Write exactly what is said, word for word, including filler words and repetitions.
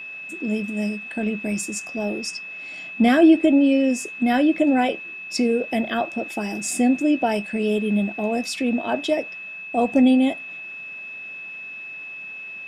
leave the curly braces closed. Now you can use, now you can write to an output file simply by creating an OFStream object, opening it,